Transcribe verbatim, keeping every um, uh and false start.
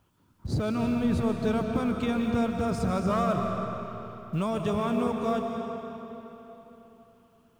सन उन्नीस सौ तिरपन के अंदर दस हजार नौजवानों का